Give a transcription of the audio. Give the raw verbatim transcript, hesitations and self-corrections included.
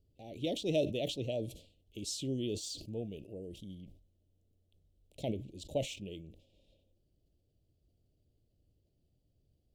uh, he actually had, they actually have a serious moment where he kind of is questioning